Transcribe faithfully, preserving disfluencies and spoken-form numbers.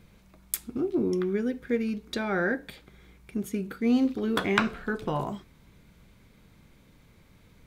Ooh, really pretty dark. You can see green, blue, and purple.